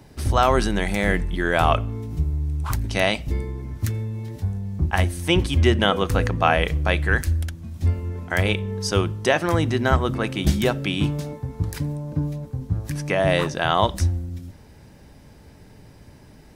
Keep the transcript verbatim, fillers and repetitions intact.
flowers in their hair, you're out. Okay? I think he did not look like a bi biker. Alright, so definitely did not look like a yuppie. This guy is out.